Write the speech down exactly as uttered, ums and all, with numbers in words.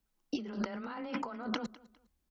hidrotermales con otros